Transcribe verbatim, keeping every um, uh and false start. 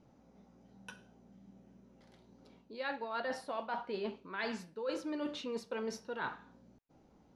E agora é só bater mais dois minutinhos para misturar.